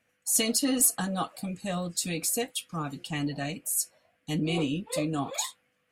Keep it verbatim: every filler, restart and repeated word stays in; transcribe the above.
Centres are not compelled to accept private candidates, and many do not.